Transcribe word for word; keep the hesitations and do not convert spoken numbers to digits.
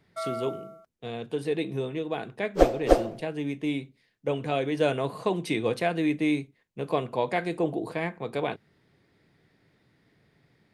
sử dụng, uh, tôi sẽ định hướng cho các bạn cách mình có thể sử dụng ChatGPT. Đồng thời bây giờ nó không chỉ có ChatGPT, nó còn có các cái công cụ khác mà các bạn